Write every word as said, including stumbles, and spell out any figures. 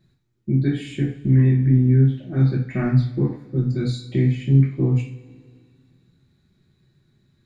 This ship may be used as a transport for the stationed Ghost.